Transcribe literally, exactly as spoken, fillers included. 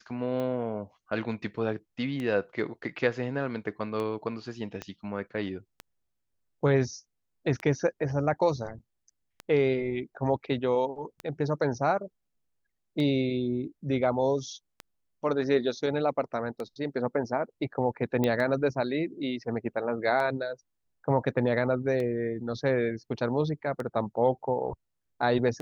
como algún tipo de actividad que, que, que hace generalmente cuando, cuando se siente así como decaído. Pues es que esa, esa es la cosa. Eh, como que yo empiezo a pensar y digamos, por decir, yo estoy en el apartamento, sí, empiezo a pensar y como que tenía ganas de salir y se me quitan las ganas, como que tenía ganas de, no sé, de escuchar música, pero tampoco. Hay veces